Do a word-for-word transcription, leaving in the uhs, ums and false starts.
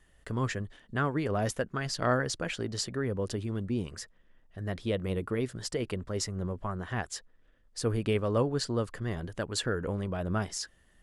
Commotion now realized that mice are especially disagreeable to human beings, and that he had made a grave mistake in placing them upon the hats, so he gave a low whistle of command that was heard only by the mice.